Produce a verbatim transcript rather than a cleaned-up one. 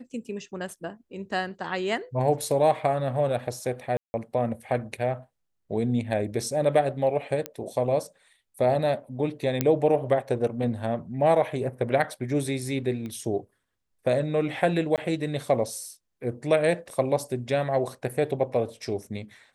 انت مش مناسبة، انت انت عيان. ما هو بصراحة أنا هون حسيت حالي غلطان في حقها، وإني هاي بس أنا بعد ما رحت وخلاص، فأنا قلت يعني لو بروح بعتذر منها ما راح يأثر، بالعكس بجوز يزيد السوء. فإنه الحل الوحيد إني خلص طلعت خلصت الجامعة واختفيت وبطلت تشوفني.